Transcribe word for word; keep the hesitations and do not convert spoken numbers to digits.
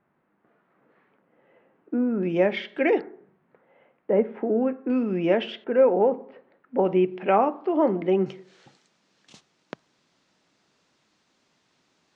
Ugjærskre. De for ugjærskre åt, både i prat og handling.